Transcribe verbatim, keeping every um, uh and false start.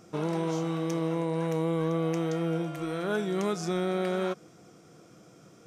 أيها